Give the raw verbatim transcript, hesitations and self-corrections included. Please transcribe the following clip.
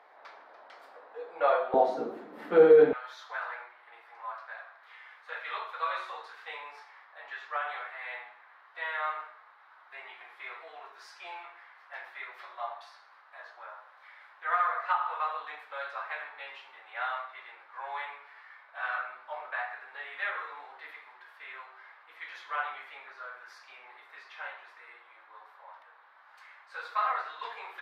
no loss of fur, no swelling, anything like that. So if you look for those sorts of things and just run your hand down, then you can feel all of the skin and feel for lumps as well. There are a couple of other lymph nodes I haven't mentioned in the armpit, in the groin, um, on the back of the knee. They're a little more difficult to feel. If you're just running your fingers over the skin, if there's changes there, you will find it. So as far as looking for